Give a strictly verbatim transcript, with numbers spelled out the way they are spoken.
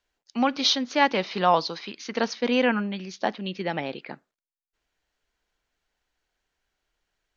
Molti scienziati e filosofi si trasferirono negli Stati Uniti d'America.